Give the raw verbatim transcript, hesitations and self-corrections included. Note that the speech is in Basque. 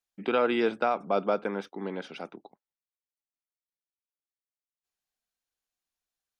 Egitura hori ez da bat-baten eskumenez osatuko.